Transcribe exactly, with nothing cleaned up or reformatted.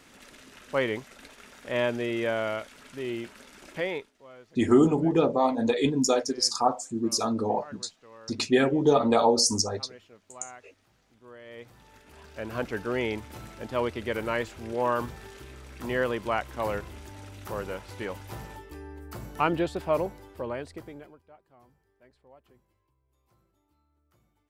plating, and the uh, the paint was. Die Höhenruder waren an der Innenseite des Tragflügels angeordnet, die Querruder an der Außenseite. And hunter green until we could get a nice warm, nearly black color for the steel. I'm Joseph Huddle for landscaping network dot com. Thanks for watching.